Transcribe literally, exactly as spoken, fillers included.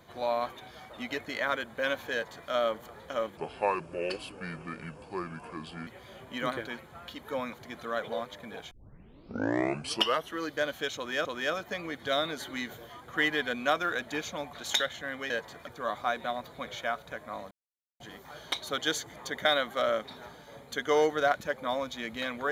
cloth, you get the added benefit of, of the high ball speed that you play because you, you don't okay. have to keep going to get the right launch condition. Um, so that's really beneficial. The other, the other thing we've done is we've created another additional discretionary weight through our high balance point shaft technology. So just to kind of uh, to go over that technology again, we're